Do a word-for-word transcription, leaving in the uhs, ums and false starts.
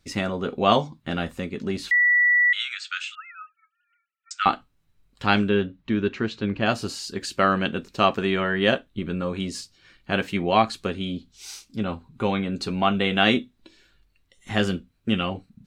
he's handled it well, and I think at least especially it's not time to do the Tristan Casas experiment at the top of the order yet, even though he's had a few walks, but he, you know, going into Monday night hasn't, you know,